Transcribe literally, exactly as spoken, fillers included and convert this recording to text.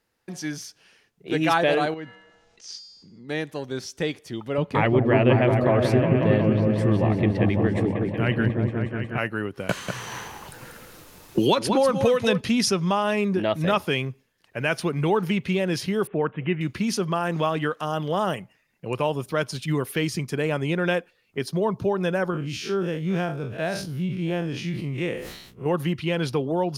is the He's guy better. that I would mantle this take to, but okay. I would rather have Carson than Drew Lock and Teddy Bridgewater. I agree. I agree with that. What's, What's more, more important, important than peace of mind? Nothing. Nothing. And that's what NordVPN is here for, to give you peace of mind while you're online. And with all the threats that you are facing today on the internet, it's more important than ever to be sure that you have the best V P N that you can get. NordVPN is the world's